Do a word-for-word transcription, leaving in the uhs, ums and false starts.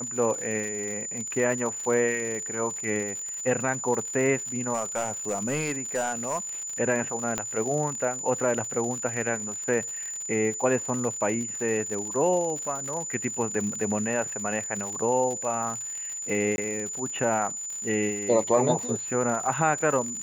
ejemplo, eh, en qué año fue, creo que Hernán Cortés vino acá a Sudamérica, ¿no? Era esa una de las preguntas. Otra de las preguntas eran, no sé, eh, cuáles son los países de Europa, ¿no? ¿Qué tipos de, de monedas se maneja en Europa? Eh, pucha, eh, Pero cómo actualmente, funciona. Ajá, claro,